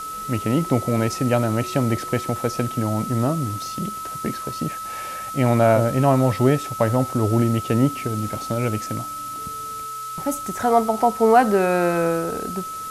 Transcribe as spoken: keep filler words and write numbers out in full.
mécanique. Donc on a essayé de garder un maximum d'expressions faciales qui le rendent humain, même s'il est très peu expressif. Et on a énormément joué sur, par exemple, le roulé mécanique du personnage avec ses mains. En fait, c'était très important pour moi de, de